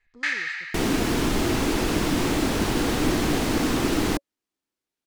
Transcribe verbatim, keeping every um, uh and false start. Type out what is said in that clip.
Blue is the